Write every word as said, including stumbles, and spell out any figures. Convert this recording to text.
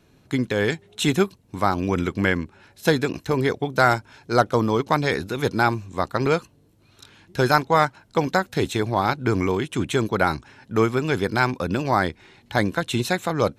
kinh tế, tri thức và nguồn lực mềm, xây dựng thương hiệu quốc gia là cầu nối quan hệ giữa Việt Nam và các nước. Thời gian qua, công tác thể chế hóa đường lối chủ trương của Đảng đối với người Việt Nam ở nước ngoài thành các chính sách pháp luật